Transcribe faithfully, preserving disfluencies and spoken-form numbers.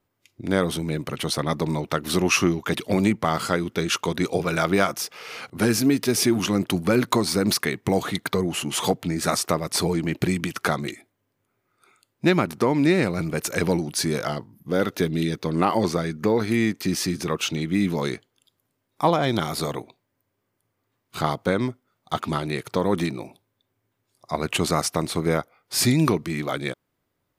Nerozumiem, prečo sa nado mnou tak vzrušujú, keď oni páchajú tej škody oveľa viac. Vezmite si už len tú veľkosť zemskej plochy, ktorú sú schopní zastavať svojimi príbytkami. Nemať dom nie je len vec evolúcie a verte mi, je to naozaj dlhý tisícročný vývoj, ale aj názoru. Chápem, ak má niekto rodinu. Ale čo zástancovia single bývania?